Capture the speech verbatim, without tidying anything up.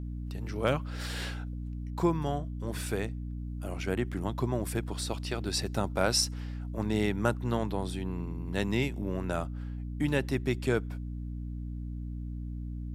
ten joueurs. Comment on fait ? Alors je vais aller plus loin. Comment on fait pour sortir de cette impasse ? On est maintenant dans une année où on a une A T P Cup